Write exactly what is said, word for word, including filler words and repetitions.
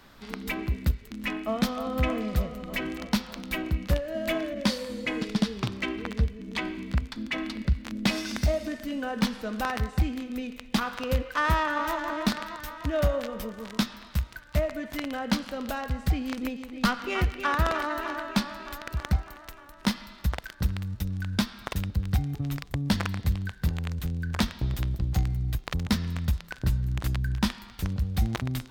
Everything I do, somebody see me. How can I know? Everything I do, somebody see me. How can I?